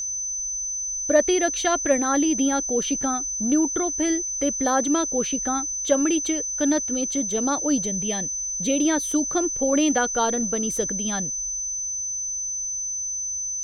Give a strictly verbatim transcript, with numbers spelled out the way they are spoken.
प्रतिरक्षा प्रणाली दियां कोशिकां, न्यूट्रोफिल ते प्लाज्मा कोशिकां, चमड़ी च घनत्वें च जमा होई जंदियां न, जेह्‌ड़ियां सूखम फोड़ें दा कारण बनी सकदियां न।